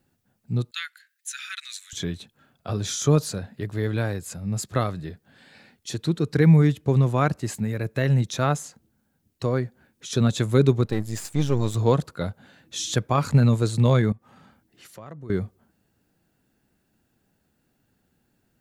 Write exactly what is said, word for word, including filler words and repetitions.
Ну так, це гарно звучить. Але що це, як виявляється, насправді? Чи тут отримують повновартісний ретельний час, той, що наче видобутий зі свіжого згортка, ще пахне новизною і фарбою?